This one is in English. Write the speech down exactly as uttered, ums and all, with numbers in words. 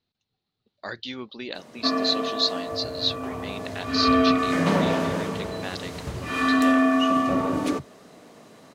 Arguably, at least the social sciences remain at such a paradigmatic level today.